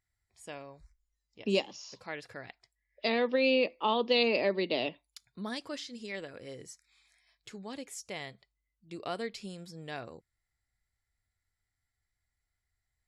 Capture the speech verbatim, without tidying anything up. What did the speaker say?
So, yes. Yes. The card is correct. Every, all day, every day. My question here, though, is to what extent do other teams know